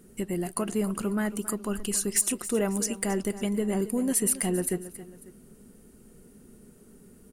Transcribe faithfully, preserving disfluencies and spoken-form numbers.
del acordeón cromático porque su estructura musical depende de algunas escalas de